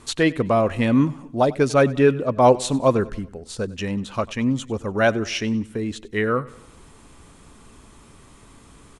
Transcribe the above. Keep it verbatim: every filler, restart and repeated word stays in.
mistake about him, like as I did about some other people," said James Hutchings with a rather shamefaced air.